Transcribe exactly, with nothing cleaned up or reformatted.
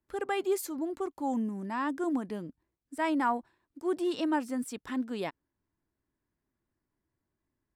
फोरबायदि सुबुंफोरखौ नुना गोमोदों, जायनाव गुदि एमारजेन्सि फान्ड गैया।